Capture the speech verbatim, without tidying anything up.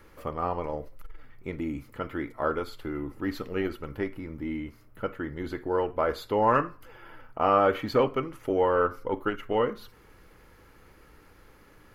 phenomenal indie country artist who recently has been taking the country music world by storm. Uh, she's opened for Oak Ridge Boys,